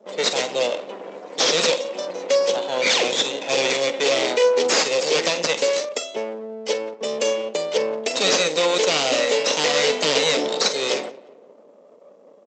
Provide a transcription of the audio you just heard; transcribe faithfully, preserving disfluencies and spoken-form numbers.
非常的持久，然后同时还有因为变洗得特别干净。最近都在拍大雁嘛，所以